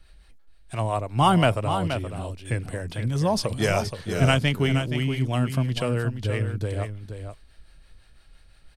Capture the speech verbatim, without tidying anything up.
And a lot of my methodology, my methodology in, in parenting in is also yeah, also, yeah. And I think we, and I think we, we learn we from each other day in and day out.